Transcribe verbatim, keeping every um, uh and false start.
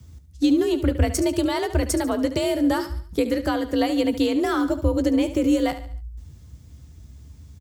இன்னும் இப்படி பிரச்சனைக்கு மேல பிரச்சனை வந்துட்டே இருந்தா எதிர்காலத்துல எனக்கு என்ன ஆக போகுதுன்னே தெரியல.